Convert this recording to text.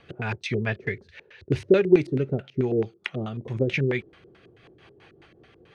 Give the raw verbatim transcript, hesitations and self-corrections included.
at your metrics. The third way to look at your um, conversion rate